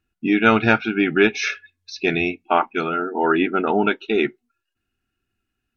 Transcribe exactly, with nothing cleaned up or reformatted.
You don't have to be rich, skinny, popular, or even own a cape.